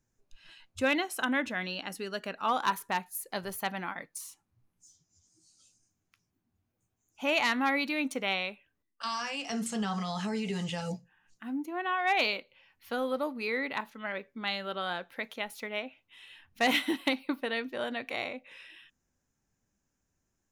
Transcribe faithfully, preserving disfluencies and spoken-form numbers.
Join us on our journey as we look at all aspects of the seven arts. Hey, Em, how are you doing today? I am phenomenal. How are you doing, Jo? I'm doing all right. Feel a little weird after my my little uh, prick yesterday, but but I'm feeling okay.